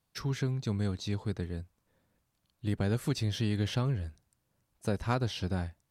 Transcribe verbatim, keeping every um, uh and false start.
出生就没有机会的人。李白的父亲是一个商人，在他的时代，